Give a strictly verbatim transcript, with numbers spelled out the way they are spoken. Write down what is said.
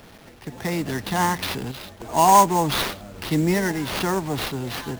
to pay their taxes. All those community services that